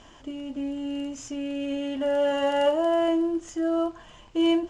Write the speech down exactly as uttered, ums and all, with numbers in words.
di silenzio in